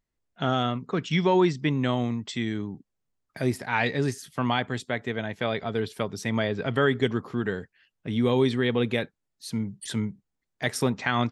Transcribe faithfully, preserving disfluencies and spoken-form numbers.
Um, Coach, you've always been known to, at least I, at least from my perspective, and I feel like others felt the same way, as a very good recruiter. You always were able to get some some excellent talent